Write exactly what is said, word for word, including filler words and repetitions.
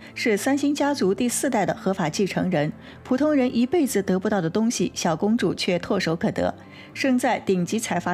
是三星家族第四代的合法继承人，普通人一辈子得不到的东西，小公主却唾手可得。生在顶级财阀